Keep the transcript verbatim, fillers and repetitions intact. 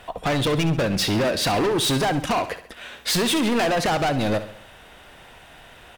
欢迎收听本期的小鹿实战 Talk。时序已经来到下半年了，